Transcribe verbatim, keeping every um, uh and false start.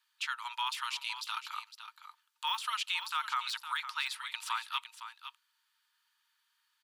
on boss rush games dot com. boss rush games dot com is a great place where you can find up and find up